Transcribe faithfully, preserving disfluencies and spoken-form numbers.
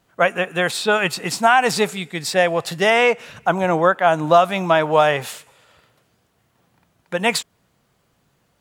right? They're, they're so, it's, it's not as if you could say, well, today I'm going to work on loving my wife, but next